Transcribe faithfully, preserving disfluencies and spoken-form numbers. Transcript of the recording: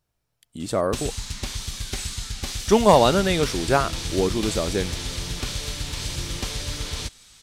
一笑而过。中考完的那个暑假，我住的小县